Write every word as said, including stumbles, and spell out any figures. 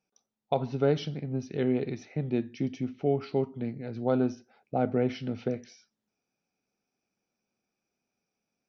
Observation in this area is hindered due to foreshortening as well as libration effects.